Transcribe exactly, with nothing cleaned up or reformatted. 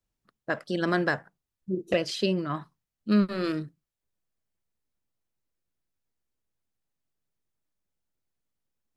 แบบกินแล้วมันแบบ refreshing เนาะอืม